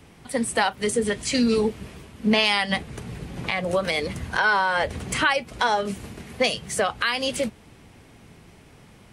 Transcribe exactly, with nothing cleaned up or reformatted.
And stuff. This is a two man and woman uh, type of thing. So I need to